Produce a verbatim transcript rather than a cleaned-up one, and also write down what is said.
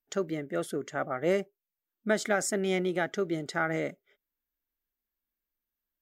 ထုတ်ပြန်ပြောဆိုထားပါတယ်။မတ်လ ၁၂ ရက်နေ့ကထုတ်ပြန်ထားတဲ့